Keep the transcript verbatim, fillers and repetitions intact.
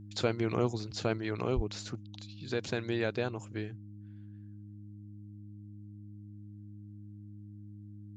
Zwei Millionen Euro sind zwei Millionen Euro. Das tut selbst ein Milliardär noch weh.